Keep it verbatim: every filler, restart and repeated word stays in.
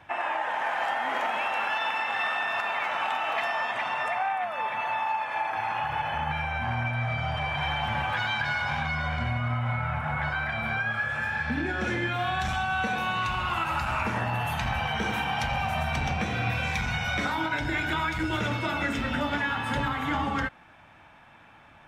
You motherfuckers for coming out tonight, y'all.